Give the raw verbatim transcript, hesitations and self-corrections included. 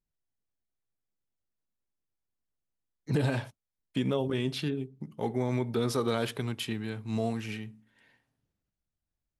É, finalmente alguma mudança drástica no Tibia. Monge.